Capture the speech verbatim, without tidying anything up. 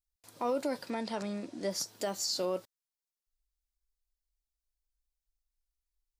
I would recommend having this Death Sword.